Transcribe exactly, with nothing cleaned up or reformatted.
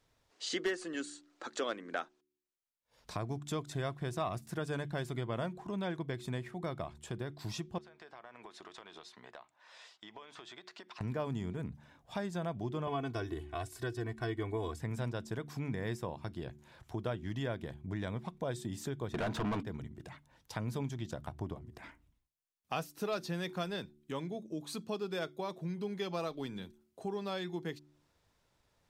씨비에스 뉴스 박정환입니다. 다국적 제약회사 아스트라제네카에서 개발한 코로나십구 백신의 효과가 최대 구십 퍼센트에 달하는 것으로 전해졌습니다. 이번 소식이 특히 반가운 이유는 화이자나 모더나와는 달리 아스트라제네카의 경우 생산 자체를 국내에서 하기에 보다 유리하게 물량을 확보할 수 있을 것이란 전망 때문입니다. 장성주 기자가 보도합니다. 아스트라제네카는 영국 옥스퍼드 대학과 공동 개발하고 있는 코로나십구 백신